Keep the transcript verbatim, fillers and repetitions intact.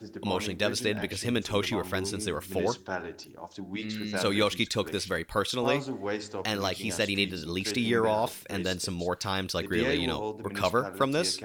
emotionally devastated because him and Toshi were friends since they were four. Mm. So Yoshiki took this very personally, and like he said he needed at least a year off and then some more time to like really, you know, recover from this.